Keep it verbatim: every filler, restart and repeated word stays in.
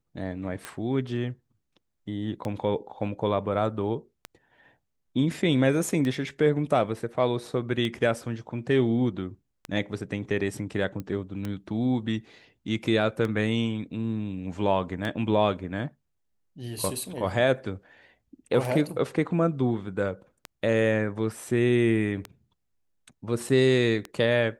é, no iFood e como, co- como colaborador. Enfim, mas assim, deixa eu te perguntar, você falou sobre criação de conteúdo, né? Que você tem interesse em criar conteúdo no YouTube e criar também um vlog, né? Um blog, né? Isso, Co- isso mesmo. correto? Eu fiquei, Correto? eu fiquei com uma dúvida. É, você, você quer